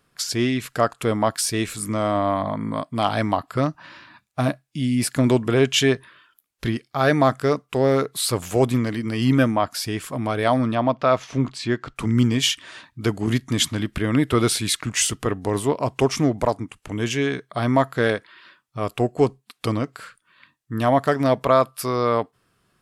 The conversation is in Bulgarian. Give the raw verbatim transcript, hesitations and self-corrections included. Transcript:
Save, както е MagSafe на, на, на iMac-а. А, и искам да отбележа, че при iMac-а той се води, нали, на име MagSafe, ама реално няма тая функция, като минеш, да го ритнеш, нали, примерно, и той да се изключи супер бързо, а точно обратното, понеже iMac е а, толкова тънък, няма как да направят а,